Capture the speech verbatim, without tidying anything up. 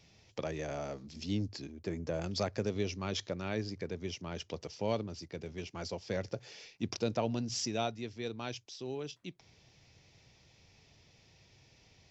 para aí há vinte, trinta anos, há cada vez mais canais e cada vez mais plataformas e cada vez mais oferta e, portanto, há uma necessidade de haver mais pessoas e